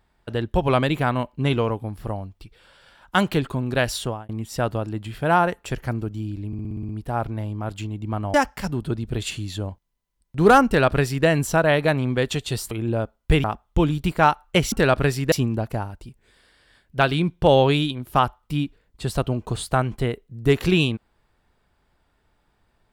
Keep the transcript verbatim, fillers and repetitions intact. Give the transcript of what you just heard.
del popolo americano nei loro confronti. Anche il Congresso ha iniziato a legiferare, cercando di limitarne i margini di manovra. Che è accaduto di preciso? Durante la presidenza Reagan invece c'è stato il periodo politica e la presidenza sindacati. Da lì in poi, infatti, c'è stato un costante declino.